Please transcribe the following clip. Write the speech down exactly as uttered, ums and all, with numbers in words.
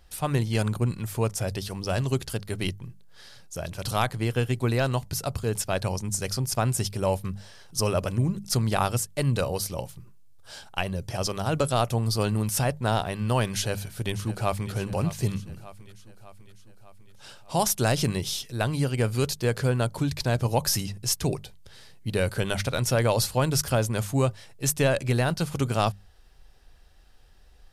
familiären Gründen vorzeitig um seinen Rücktritt gebeten. Sein Vertrag wäre regulär noch bis April zweitausendsechsundzwanzig gelaufen, soll aber nun zum Jahresende auslaufen. Eine Personalberatung soll nun zeitnah einen neuen Chef für den Flughafen Köln-Bonn finden. Horst Leichenich, langjähriger Wirt der Kölner Kultkneipe Roxy, ist tot. Wie der Kölner Stadtanzeiger aus Freundeskreisen erfuhr, ist der gelernte Fotograf